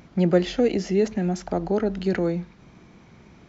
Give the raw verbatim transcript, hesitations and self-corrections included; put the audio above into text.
небольшой известный москва город герой